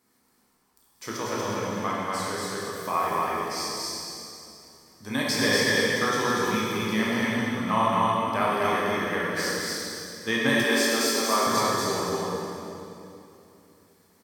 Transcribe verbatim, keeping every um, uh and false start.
Churchill had only been climbing my sister for five days. The next day, Churchill was weekly gambling with non-non Dahlia Harris. They met to discuss the five dollars.